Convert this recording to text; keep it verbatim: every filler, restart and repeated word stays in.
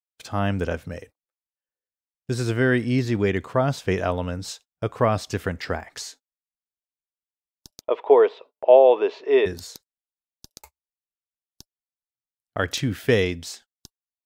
time that I've made. This is a very easy way to crossfade elements across different tracks. Of course, all this is are two fades